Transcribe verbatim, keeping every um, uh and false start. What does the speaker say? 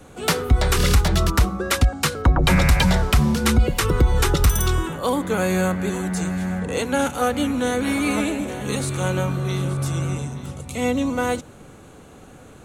Oh girl, your beauty ain't not ordinary. This kind of beauty I can't imagine.